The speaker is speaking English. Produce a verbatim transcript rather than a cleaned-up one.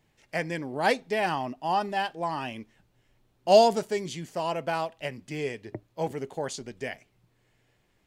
and then write down on that line all the things you thought about and did over the course of the day.